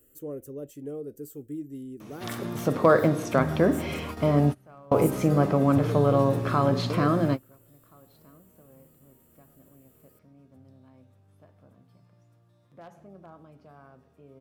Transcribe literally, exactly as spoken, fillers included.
Just wanted to let you know that this will be the last support instructor, and so it seemed like a wonderful little college town, and I grew up in a college town, so it was definitely a fit for me the minute I set foot on campus. The best thing about my job is